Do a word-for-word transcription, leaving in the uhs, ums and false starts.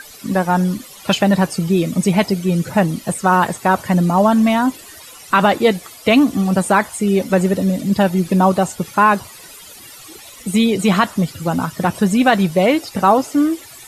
daran verschwendet hat zu gehen. Und sie hätte gehen können. Es war, es gab keine Mauern mehr. Aber ihr Denken, und das sagt sie, weil sie wird in dem Interview genau das gefragt, sie, sie hat nicht drüber nachgedacht. Für sie war die Welt draußen